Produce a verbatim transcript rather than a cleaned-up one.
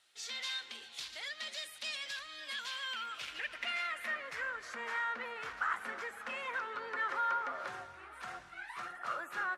शराबी पास जिसके हम न हो।